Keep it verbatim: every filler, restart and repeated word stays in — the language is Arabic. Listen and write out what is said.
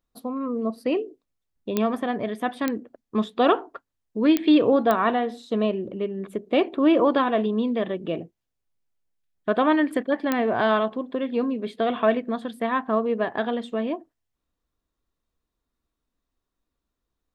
مقسوم نصين. يعني هو مثلا الريسبشن مشترك، وفي اوضه على الشمال للستات واوضه على اليمين للرجاله. فطبعا الستات لما يبقى على طول طول اليوم بيشتغل حوالي اتناشر ساعه، فهو بيبقى اغلى شويه.